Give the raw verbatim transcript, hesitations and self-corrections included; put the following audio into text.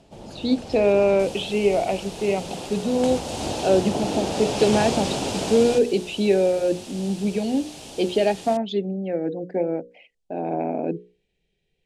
Ensuite, euh, j'ai ajouté un peu d'eau, euh, du concentré de tomate un tout petit peu, et puis euh, du bouillon. Et puis à la fin, j'ai mis euh, donc euh, euh,